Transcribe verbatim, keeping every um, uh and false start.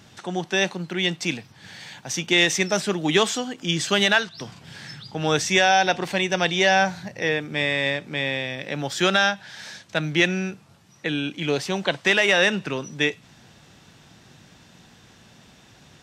cómo ustedes construyen Chile. Así que siéntanse orgullosos y sueñen alto. Como decía la profe Anita María, eh, me, me emociona también, el, y lo decía un cartel ahí adentro, de